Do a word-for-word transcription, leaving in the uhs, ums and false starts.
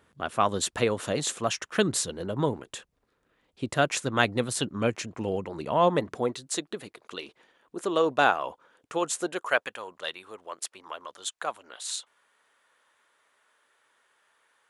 My father's pale face flushed crimson in a moment. He touched the magnificent merchant lord on the arm and pointed significantly, with a low bow, towards the decrepit old lady who had once been my mother's governess.